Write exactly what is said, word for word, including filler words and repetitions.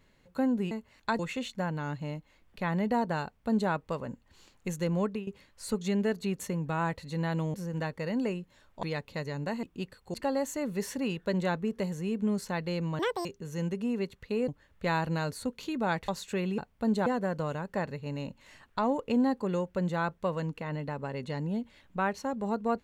ਰੋਕਣ ਦੀ ਕੋਸ਼ਿਸ਼ ਦਾ ਨਾਂ ਹੈ ਕੈਨੇਡਾ ਦਾ ਪੰਜਾਬ ਭਵਨ। ਇਸ ਦੇ ਮੋਢੀ ਸੁਖਜਿੰਦਰਜੀਤ ਸਿੰਘ ਬਾਠ, ਜਿਨ੍ਹਾਂ ਨੂੰ ਜ਼ਿੰਦਾ ਕਰਨ ਲਈ ਵੀ ਆਖਿਆ ਜਾਂਦਾ ਹੈ, ਇੱਕ ਕੋਸ਼ਿਸ਼ ਐਸੇ ਵਿਸਰੀ ਪੰਜਾਬੀ ਤਹਿਜ਼ੀਬ ਨੂੰ ਸਾਡੇ ਮਨ ਤੇ ਜ਼ਿੰਦਗੀ ਵਿੱਚ ਫੇਰ ਪਿਆਰ ਨਾਲ ਸੁਖੀ ਬਾਠ ਆਸਟ੍ਰੇਲੀਆ ਪੰਜਾਬ ਦਾ ਦੌਰਾ ਕਰ ਰਹੇ ਨੇ। ਆਓ ਇਹਨਾਂ ਕੋਲੋਂ ਪੰਜਾਬ ਭਵਨ ਕੈਨੇਡਾ ਬਾਰੇ ਜਾਣੀਏ। ਬਾਠ ਸਾਹਿਬ, ਬਹੁਤ ਬਹੁਤ